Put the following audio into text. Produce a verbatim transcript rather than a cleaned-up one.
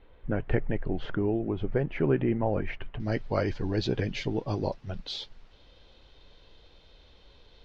The technical school was eventually demolished to make way for residential allotments.